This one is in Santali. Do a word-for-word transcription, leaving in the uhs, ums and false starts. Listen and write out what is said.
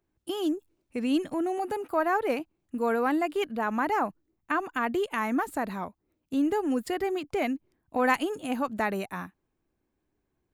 ᱤᱧ ᱨᱤᱱ ᱚᱱᱩᱢᱳᱫᱚᱱ ᱠᱚᱨᱟᱣ ᱨᱮ ᱜᱚᱲᱚᱣᱟᱱ ᱞᱟᱹᱜᱤᱫ ᱨᱟᱢᱟᱨᱟᱣ, ᱟᱢ ᱟᱹᱰᱤ ᱟᱭᱢᱟ ᱥᱟᱨᱦᱟᱣ ! ᱤᱧ ᱫᱚ ᱢᱩᱪᱟᱹᱫ ᱨᱮ ᱢᱤᱫᱴᱟᱝ ᱚᱲᱟᱜ ᱤᱧ ᱮᱦᱚᱵ ᱫᱟᱲᱮᱭᱟᱜᱼᱟ ᱾